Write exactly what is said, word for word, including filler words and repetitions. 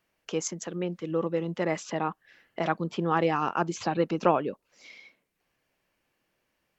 che essenzialmente il loro vero interesse era era continuare a ad estrarre petrolio.